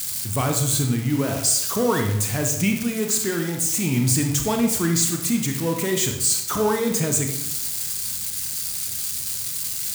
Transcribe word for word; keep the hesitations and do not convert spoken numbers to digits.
Advisors in the U S Corient has deeply experienced teams in twenty-three strategic locations. Corient has a